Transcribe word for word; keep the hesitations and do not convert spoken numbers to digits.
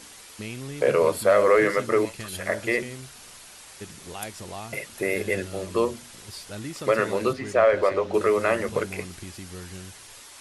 Pero, o sea, bro, yo me pregunto, ¿será que este, el mundo, bueno, el mundo sí sabe cuándo ocurre un año, porque